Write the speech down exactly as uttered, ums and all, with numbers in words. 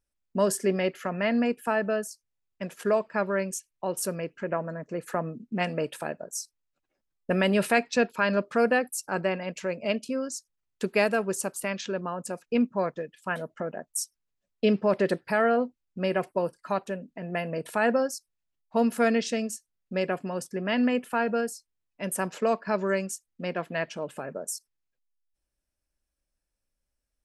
mostly made from man-made fibers, and floor coverings also made predominantly from man-made fibers. The manufactured final products are then entering end use together with substantial amounts of imported final products, imported apparel made of both cotton and man-made fibers, home furnishings made of mostly man-made fibers, and some floor coverings made of natural fibers.